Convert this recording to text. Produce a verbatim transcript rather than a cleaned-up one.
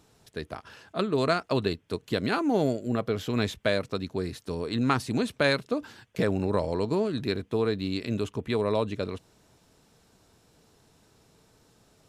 età. Allora ho detto, chiamiamo una persona esperta di questo, il massimo esperto, che è un urologo, il direttore di endoscopia urologica dello